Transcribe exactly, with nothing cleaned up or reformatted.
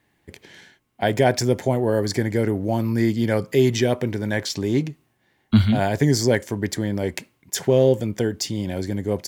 I got to the point where I was going to go to one league, you know, age up into the next league. Mm-hmm. Uh, I think this was like for between like twelve and thirteen. I was going to go up